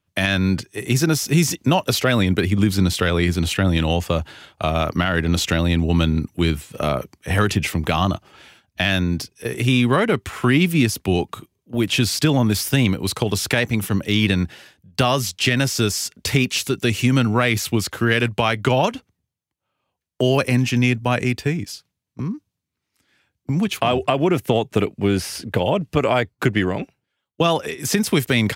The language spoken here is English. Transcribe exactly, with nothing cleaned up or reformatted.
And he's an, he's not Australian, but he lives in Australia. He's an Australian author, uh, married an Australian woman with uh, heritage from Ghana. And he wrote a previous book which is still on this theme. It was called Escaping from Eden. Does Genesis teach that the human race was created by God or engineered by E Ts? Hmm? Which one? I, I would have thought that it was God, but I could be wrong. Well, since we've been